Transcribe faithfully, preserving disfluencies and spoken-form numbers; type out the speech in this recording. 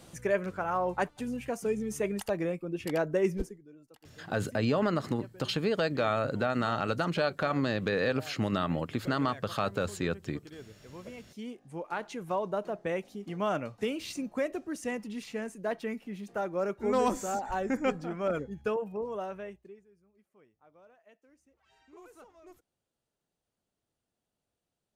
se inscreve no canal, ativa as notificações e me segue no Instagram quando eu chegar a dez mil seguidores. אז היום אנחנו, תחשבי רגע, דנה, על אדם שהיה קם ב-אלף שמונה מאות, לפני המהפכה התעשייתית. Eu vou vir aqui, vou ativar o Datapack e, mano, tem cinquenta por cento de chance da chunk que a gente tá agora começar Nossa. a explodir, mano. Então vamos lá, velho. três, dois, um e foi. Agora é torcer. Nossa, mano.